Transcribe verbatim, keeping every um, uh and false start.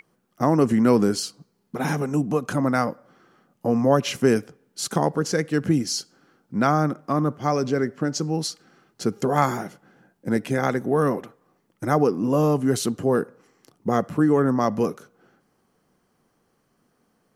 I don't know if you know this, but I have a new book coming out on March fifth. It's called Protect Your Peace, Non-Unapologetic Principles to Thrive in a Chaotic World. And I would love your support by pre-ordering my book.